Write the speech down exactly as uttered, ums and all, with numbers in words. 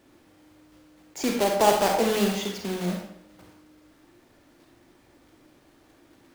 типа папа уменьшить меня